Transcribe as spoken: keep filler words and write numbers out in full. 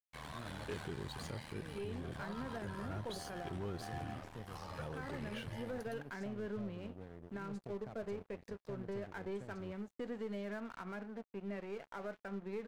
if it was accepted, ஏன் அன்னதானம் கொடுக்கலாம்? காரணம், இவர்கள் அனைவருமே நாம் கொடுப்பதை பெற்றுக்கொண்டு அதே சமயம் சிறிது நேரம் அமர்ந்த பின்னரே அவர் தம் வீடு